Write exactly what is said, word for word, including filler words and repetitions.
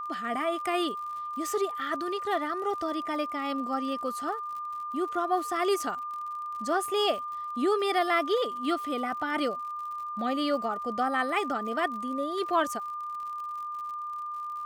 भाडा एकाइ यसरी आधुनिक र राम्रो तरिकाले कायम गरिएको छ, यो प्रभावशाली छ, जसले यो मेरा लागि यो फेला पाऱ्यो। मैले यो घरको दलाललाई धन्यवाद दिनैपर्छ।